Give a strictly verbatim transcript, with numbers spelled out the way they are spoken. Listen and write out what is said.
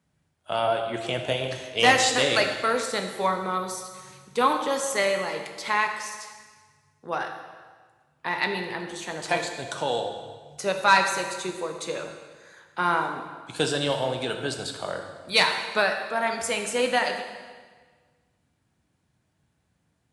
uh, your campaign and That's stay. like first and foremost. Don't just say like text. What? I, I mean, I'm just trying to text Nicole to five six two four two. Um, because then you'll only get a business card. Yeah, but but I'm saying say that.